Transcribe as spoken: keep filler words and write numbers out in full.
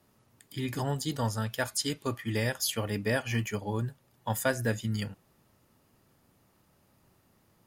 Il grandit dans un quartier populaire sur les berges du Rhône, en face d'Avignon.